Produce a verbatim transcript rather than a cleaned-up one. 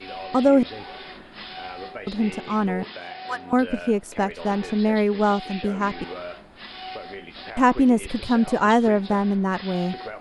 Although he told him to honor, what more could he expect than to marry wealth and be happy? Happiness could come to either of them in that way.